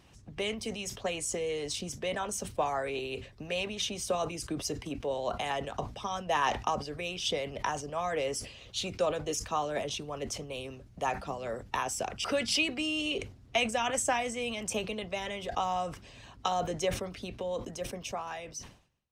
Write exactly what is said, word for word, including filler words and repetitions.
been to these places, she's been on a safari, maybe she saw these groups of people, and upon that observation as an artist, she thought of this color and she wanted to name that color as such. Could she be exoticizing and taking advantage of uh, the different people, the different tribes?